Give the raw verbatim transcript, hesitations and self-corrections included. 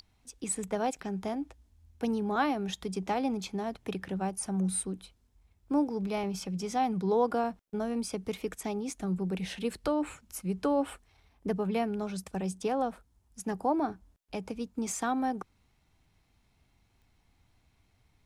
и создавать контент, понимаем, что детали начинают перекрывать саму суть. Мы углубляемся в дизайн блога, становимся перфекционистом в выборе шрифтов, цветов, добавляем множество разделов. Знакомо? Это ведь не самое главное.